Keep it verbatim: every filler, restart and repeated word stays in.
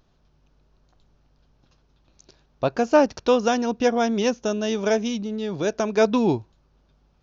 показать кто занял первое место на евровидении в этом году